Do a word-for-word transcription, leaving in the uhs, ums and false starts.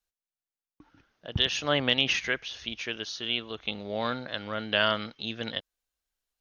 Additionally, many strips feature the city looking worn and run down even in